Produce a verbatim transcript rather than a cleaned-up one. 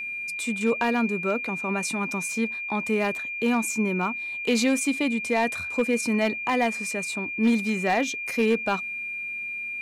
Studio Alain Debock en formation intensive en théâtre et en cinéma. Et j'ai aussi fait du théâtre professionnel à l'association Mille Visages, créée par